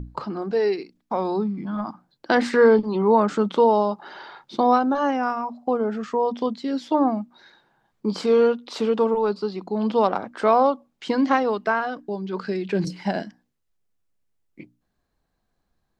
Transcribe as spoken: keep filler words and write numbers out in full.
可能被炒鱿鱼嘛。但是你如果是做送外卖呀，或者是说做接送，你其实其实都是为自己工作来，只要平台有单，我们就可以挣钱。